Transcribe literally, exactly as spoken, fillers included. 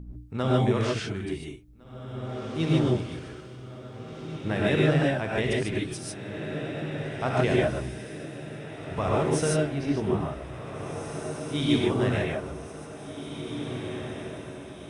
На умерших людей. И на убитых. Наверное, опять придется. Отрядом. Бороться из тумана. И его нарядом.